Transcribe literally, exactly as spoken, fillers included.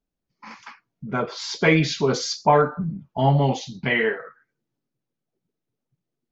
The space was spartan, almost bare.